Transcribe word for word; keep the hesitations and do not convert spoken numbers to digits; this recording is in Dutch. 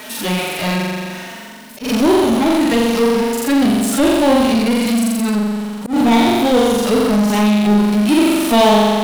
Uh, ik hoop een beetje over te kunnen terugkomen in dit interview. Hoe waardevol het ook kan zijn om in ieder geval